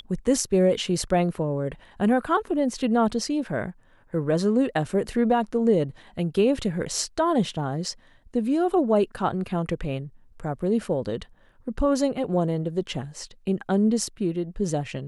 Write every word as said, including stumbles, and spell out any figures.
With this spirit she sprang forward, and her confidence did not deceive her. Her resolute effort threw back the lid, and gave to her astonished eyes the view of a white cotton counterpane, properly folded, reposing at one end of the chest, in undisputed possession